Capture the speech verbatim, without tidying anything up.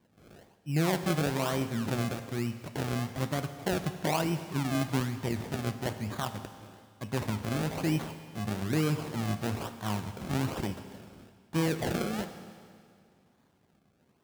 More people arrive in Dundas um, and about a quarter to five in the evening they almost wasn't happened. A bus on Moore Street, and then Lewis, and then a bus out of Moore Street. They're all